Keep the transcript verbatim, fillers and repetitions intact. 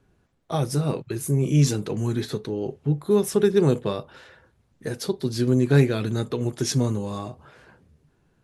あ、じゃあ別にいいじゃんと思える人と、僕はそれでもやっぱ、いや、ちょっと自分に害があるなと思ってしまうのは、